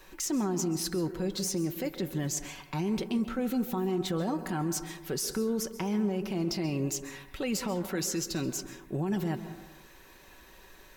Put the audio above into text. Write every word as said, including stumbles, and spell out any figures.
maximising school purchasing effectiveness and improving financial outcomes for schools and their canteens. Please hold for assistance. One of our